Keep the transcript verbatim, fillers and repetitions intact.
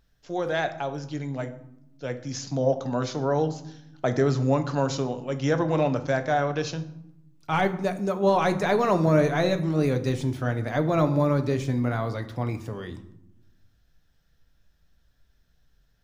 For that, I was getting like like these small commercial roles. Like there was one commercial. Like you ever went on the Fat Guy audition? I no, well, I, I went on one. I haven't really auditioned for anything. I went on one audition when I was like twenty-three.